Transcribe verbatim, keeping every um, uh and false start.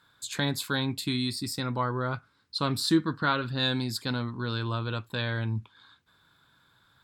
He's transferring to U C Santa Barbara. So I'm super proud of him. He's going to really love it up there. And